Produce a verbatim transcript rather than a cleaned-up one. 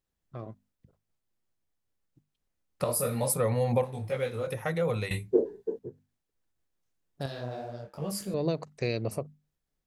اه. انت اصلا المصري عموما برضو متابع دلوقتي حاجه ولا ايه؟ آه، كمصري والله كنت بفكر